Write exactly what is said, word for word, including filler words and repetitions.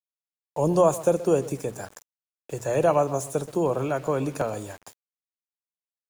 Ondo aztertu etiketak, eta erabat baztertu horrelako elikagaiak.